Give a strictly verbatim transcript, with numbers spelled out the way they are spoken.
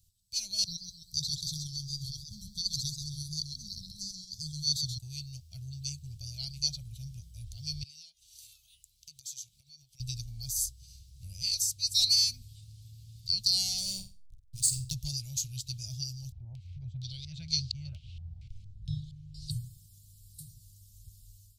Pero gobierno algún vehículo para llegar a mi casa, por ejemplo, el camión militar. Y pues eso, nos vemos prontito con más. Respítale. Chao, chao. Me siento poderoso en este pedazo de monstruo. Que se me traviesa quien quiera.